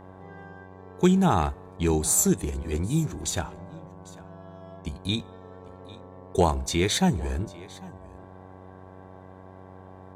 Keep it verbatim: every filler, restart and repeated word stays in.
归纳有四点原因如下：第一，广结善缘。